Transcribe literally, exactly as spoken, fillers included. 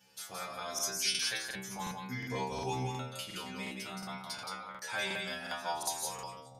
für Strecken von über hundert Kilometern am Tag keine Herausforderung.